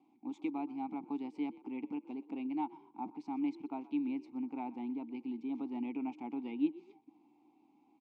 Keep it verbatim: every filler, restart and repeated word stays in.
उसके बाद यहाँ पर आपको जैसे आप क्रिएट पर क्लिक करेंगे ना, आपके सामने इस प्रकार की इमेज बनकर आ जाएंगी। आप देख लीजिए यहाँ पर जनरेट होना स्टार्ट हो जाएगी।